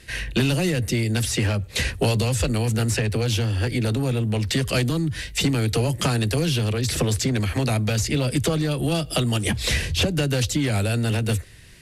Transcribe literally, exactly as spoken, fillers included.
للغاية نفسها. وأضاف أن وفدا سيتوجه إلى دول البلطيق أيضا، فيما يتوقع أن يتوجه الرئيس الفلسطيني محمود عباس إلى إيطاليا وألمانيا. شدد شتي على أن الهدف